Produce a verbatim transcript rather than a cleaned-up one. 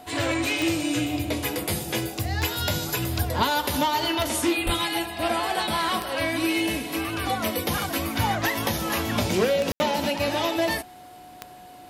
أقمع المصيبة على الكورونا غافرني